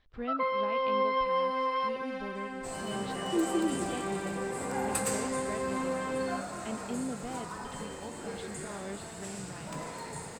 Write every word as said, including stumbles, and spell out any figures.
Prim, right-angled paths, neatly bordered with benches, and in the beds between old-fashioned flowers ran riot.